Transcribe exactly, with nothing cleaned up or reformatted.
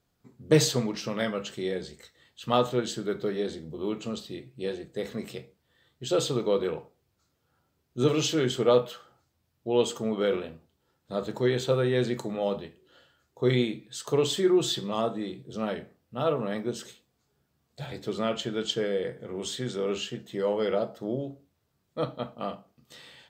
besomučno nemački jezik. Smatrali su da je to jezik budućnosti, jezik tehnike. I šta se dogodilo? Završili su rat ulaskom u Berlin. Znate koji je sada jezik u modi? Koji skoro svi Rusi mladi znaju. Naravno, engleski. Da li to znači da će Rusi završiti ovaj rat u...